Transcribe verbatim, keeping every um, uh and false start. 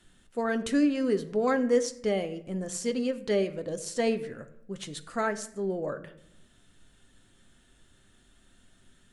For unto you is born this day in the city of David a Savior, which is Christ the Lord.